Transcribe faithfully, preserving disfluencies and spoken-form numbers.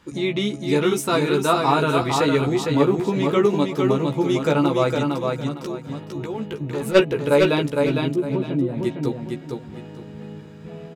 ಇಡಿ ಎರಡು ಸಾವಿರದ ಆರರ ವಿಷಯವು ಮರುಭೂಮಿಗಳು ಮತ್ತು ಮರುಭೂಮೀಕರಣವಾಗಿತ್ತು. Don't dessert dry land dry land ಘೋಷಣೆಯಾಗಿತ್ತು.